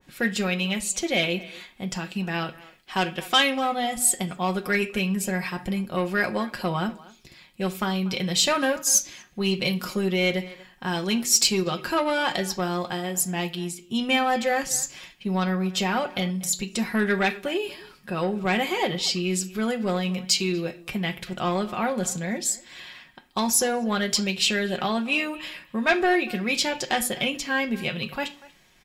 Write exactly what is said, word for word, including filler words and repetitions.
for joining us today and talking about how to define wellness and all the great things that are happening over at Wellcoa. You'll find in the show notes, we've included uh, links to Wellcoa as well as Maggie's email address. If you want to reach out and speak to her directly, go right ahead. She's really willing to connect with all of our listeners. Also wanted to make sure that all of you remember you can reach out to us at any time if you have any questions.